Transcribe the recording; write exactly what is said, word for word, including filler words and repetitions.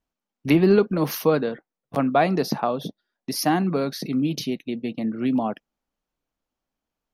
We will look no further. Upon buying this house, the Sandbergs immediately began remodeling.